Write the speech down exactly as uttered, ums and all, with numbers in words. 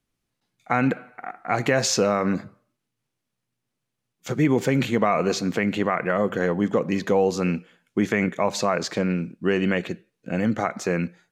And I guess um, for people thinking about this and thinking about, okay, we've got these goals and we think offsites can really make a, an impact in